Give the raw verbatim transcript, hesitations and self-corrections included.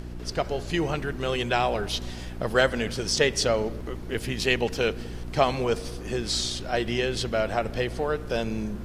It's a couple few hundred million dollars of revenue to the state. So if he's able to come with his ideas about how to pay for it, then